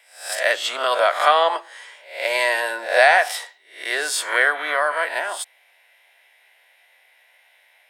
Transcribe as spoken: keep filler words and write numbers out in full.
at gmail dot com. And that is where we are right now.